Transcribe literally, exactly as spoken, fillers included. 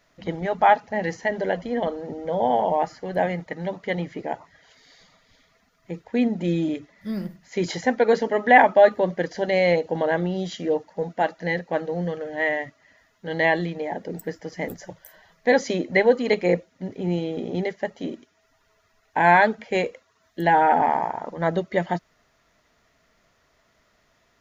che il mio partner, essendo latino, no, assolutamente non pianifica. E quindi Mm. sì, c'è sempre questo problema poi con persone come amici o con partner quando uno non è, non è allineato in questo senso. Però sì, devo dire che in, in effetti ha anche la- una doppia faccia.